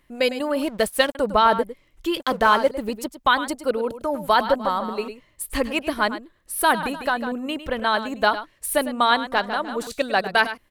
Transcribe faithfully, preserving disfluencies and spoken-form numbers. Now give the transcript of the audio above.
ਮੈਨੂੰ ਇਹ ਦੱਸਣ ਤੋਂ ਬਾਅਦ ਕੀ ਅਦਾਲਤ ਵਿੱਚ ਪੰਜ ਕਰੋੜ ਤੋਂ ਵੱਧ ਮਾਮਲੇ ਸਥਗਿਤ ਹਨ, ਸਾਡੀ ਕਾਨੂੰਨੀ ਪ੍ਰਣਾਲੀ ਦਾ ਸਨਮਾਨ ਕਰਨਾ ਮੁਸ਼ਕਲ ਲੱਗਦਾ ਹੈ।